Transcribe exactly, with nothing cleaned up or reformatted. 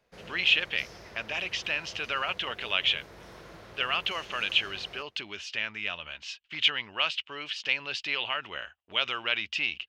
Free shipping, and that extends to their outdoor collection. Their outdoor furniture is built to withstand the elements, featuring rust-proof stainless steel hardware, weather-ready teak,